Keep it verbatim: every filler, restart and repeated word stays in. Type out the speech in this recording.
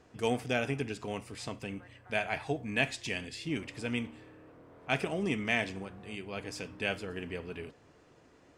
going for that. I think they're just going for something that I hope next gen is huge. Because, I mean, I can only imagine what, like I said, devs are going to be able to do.